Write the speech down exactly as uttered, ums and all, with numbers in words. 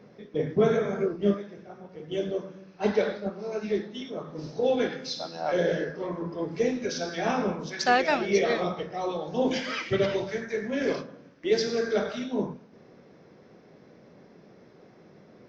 después de las reuniones que estamos teniendo, hay que haber una nueva directiva con jóvenes, eh, con, con gente saneada, no sé si ahí habrá pecado o no, pero con gente nueva. Y eso es el plaquismo.